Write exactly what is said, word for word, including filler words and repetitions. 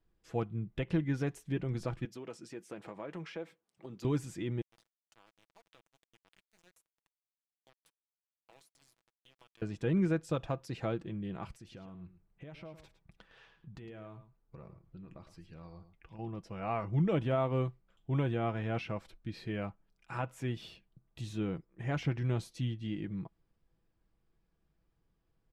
vor den Deckel gesetzt wird und gesagt wird, so, das ist jetzt dein Verwaltungschef. Und so ist es eben mit der sich da hingesetzt hat, hat sich halt in den achtzig Jahren Herrschaft der, oder hundertachtzig Jahre, dreihundert Jahre, hundert Jahre, hundert Jahre Herrschaft bisher, hat sich diese Herrscherdynastie, die eben